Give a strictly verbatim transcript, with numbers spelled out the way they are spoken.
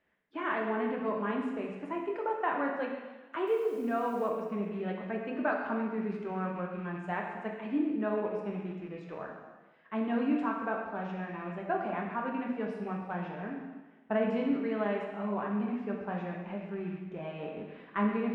Yeah, I wanna devote mind space 'cause I think about that where it's like, I didn't know what was gonna be like, if I think about coming through this door of working on sex, it's like, I didn't know what was gonna be through this door. I know you talked about pleasure, and I was like, "Okay, I'm probably gonna feel some more pleasure," but I didn't realize, "Oh, I'm gonna feel pleasure every day. I'm gonna